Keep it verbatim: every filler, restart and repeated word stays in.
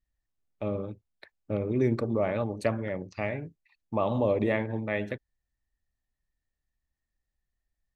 ờ, ờ, lương công đoàn là một trăm ngàn một tháng, mà ông mời đi ăn hôm nay chắc